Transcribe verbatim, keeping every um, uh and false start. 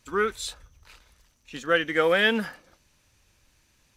roots. She's ready to go in.